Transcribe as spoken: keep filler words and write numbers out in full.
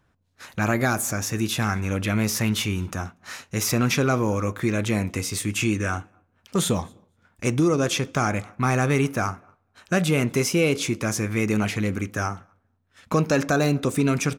La ragazza a sedici anni l'ho già messa incinta e se non c'è lavoro qui la gente si suicida. Lo so, è duro da accettare, ma è la verità. La gente si eccita se vede una celebrità. Conta il talento fino a un certo